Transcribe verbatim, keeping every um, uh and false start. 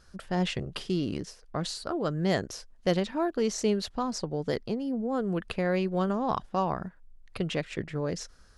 Old-fashioned keys are so immense that it hardly seems possible that any one would carry one off, far, conjectured Joyce.